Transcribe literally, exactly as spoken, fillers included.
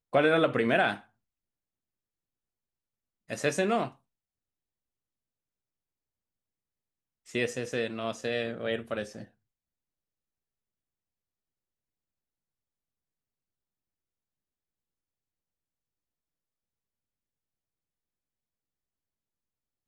¿Cuál era la primera? ¿Es ese, no? Sí, es ese, no sé, voy a ir por ese.